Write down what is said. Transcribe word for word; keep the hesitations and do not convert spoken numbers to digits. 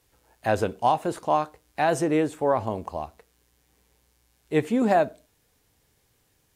as an office clock as it is for a home clock. If you have